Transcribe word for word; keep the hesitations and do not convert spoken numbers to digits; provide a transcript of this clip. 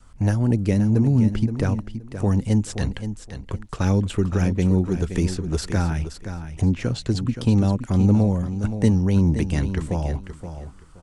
Now and again the moon peeped out for an instant, but clouds were driving over the face of the sky, and just as we came out on the moor, a thin rain began to fall.